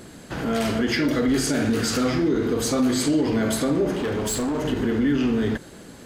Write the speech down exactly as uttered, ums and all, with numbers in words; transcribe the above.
Причем, как десантник скажу, это в самой сложной обстановке, в обстановке, приближенной